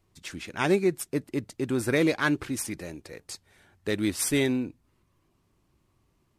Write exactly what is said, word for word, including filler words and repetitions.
institution. I think it's, it, it, it was really unprecedented that we've seen